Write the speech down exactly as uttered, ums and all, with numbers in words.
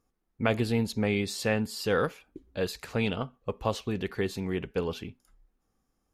Magazines may use sans serif as cleaner or possibly decreasing readability.